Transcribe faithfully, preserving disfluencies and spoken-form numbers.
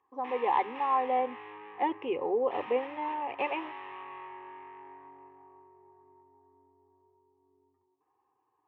Xong bây giờ ảnh nói lên, ê, kiểu ở bên uh, em em